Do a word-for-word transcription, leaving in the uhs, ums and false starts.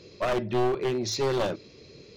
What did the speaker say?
by doing Salem.